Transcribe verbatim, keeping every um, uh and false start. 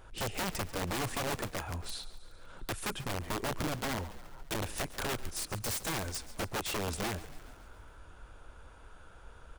He hated the wealthy look of the house, the footman who opened the door, and the thick carpets of the stairs up which he was led.